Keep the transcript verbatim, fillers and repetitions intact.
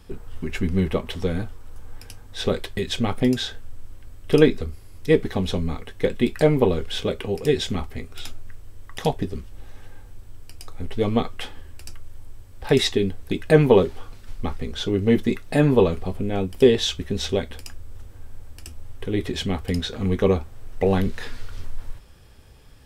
which we've moved up to there, select its mappings, delete them, it becomes unmapped. Get the envelope, select all its mappings, copy them, go to the unmapped, paste in the envelope mapping. So we've moved the envelope up, and now this we can select, delete its mappings, and we've got a blank